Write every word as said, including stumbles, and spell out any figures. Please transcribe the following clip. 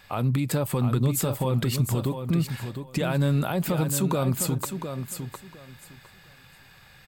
Anbieter von Anbieter benutzerfreundlichen von Produkten, Produkten, die einen einfachen die einen Zugang, einfachen zu, Zugang zu